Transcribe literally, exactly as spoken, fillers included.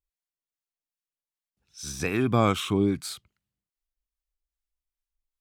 Selber schuld.